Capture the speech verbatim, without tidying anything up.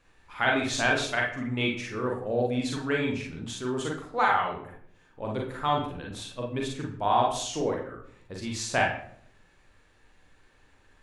highly satisfactory nature of all these arrangements, there was a cloud on the countenance of Mister Bob Sawyer as he sat